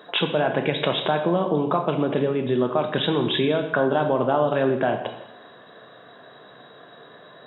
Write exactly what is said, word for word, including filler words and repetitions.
Superat aquest obstacle, un cop es materialitzi l'acord que s'anuncia, caldrà abordar la realitat.